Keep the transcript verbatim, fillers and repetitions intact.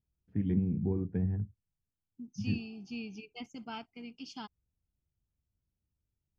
Feeling बोलते हैं। जी। जी जी जी, जैसे बात करें कि